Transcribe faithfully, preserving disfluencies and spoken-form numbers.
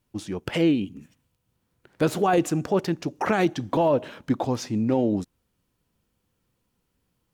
your pain. That's why it's important to cry to God, because He knows.